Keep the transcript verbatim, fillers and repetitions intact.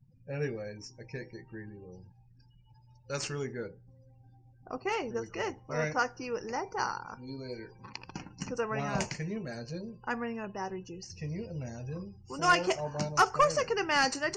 Anyways, I can't get greedy though. That's really good. Okay, really that's good. I'll right. talk to you later. See you later. Because I'm running wow, out of... Can you imagine? I'm running out of battery juice. Can you imagine? Well, no, I can't. Of course I can imagine. I